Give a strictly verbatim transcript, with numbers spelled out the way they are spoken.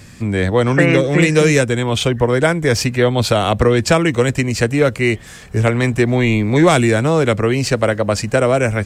Bueno, un lindo, sí, sí, un lindo día tenemos hoy por delante, así que vamos a aprovecharlo y con esta iniciativa que es realmente muy, muy válida, ¿no?, de la provincia para capacitar a varias